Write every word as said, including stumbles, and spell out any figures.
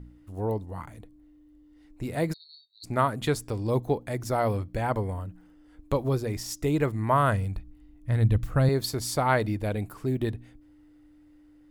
worldwide. The exile was not just the local exile of Babylon, but was a state of mind and a depraved society that included